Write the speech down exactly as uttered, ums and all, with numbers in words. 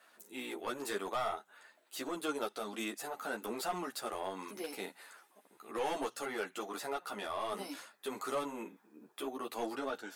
이 원재료가 기본적인 어떤 우리 생각하는 농산물처럼 네. 이렇게 러 머터리얼 쪽으로 생각하면 네. 좀 그런 쪽으로 더 우려가 될